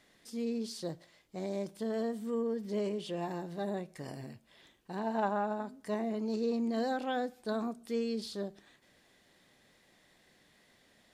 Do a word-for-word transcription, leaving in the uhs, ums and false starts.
six. Êtes-vous déjà vainqueur? Ah, qu'un hymne retentisse